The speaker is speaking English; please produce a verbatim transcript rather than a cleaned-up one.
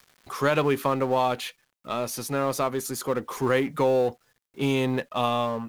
incredibly fun to watch. Uh, Cisneros obviously scored a great goal in um,